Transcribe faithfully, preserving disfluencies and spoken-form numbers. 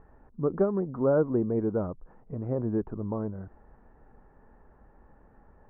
Montgomery gladly made it up and handed it to the miner.